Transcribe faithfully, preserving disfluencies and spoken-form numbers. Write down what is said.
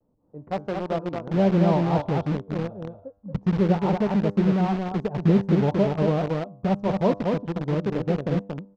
In Kassel oder rüber? Ja, genau, Artflächen. Beziehungsweise Artflächen, das Seminar ist erst nächste Woche, aber das, was heute heute schon bedeutet, der gestern